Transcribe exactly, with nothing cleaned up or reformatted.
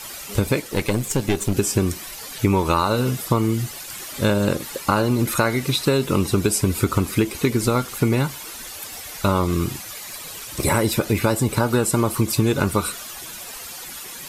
Perfekt, ergänzt, hat jetzt ein bisschen die Moral von äh, allen in Frage gestellt und so ein bisschen für Konflikte gesorgt, für mehr. Ähm, ja, ich, ich weiß nicht, Kaguya-sama funktioniert einfach